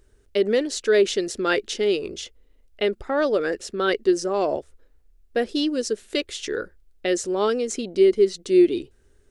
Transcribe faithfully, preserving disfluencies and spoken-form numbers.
Administrations might change, and parliaments might dissolve, but he was a fixture as long as he did his duty.